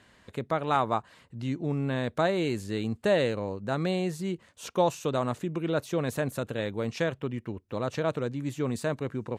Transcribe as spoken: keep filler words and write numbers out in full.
che parlava di un paese intero da mesi scosso da una fibrillazione senza tregua, incerto di tutto, lacerato da divisioni sempre più profonde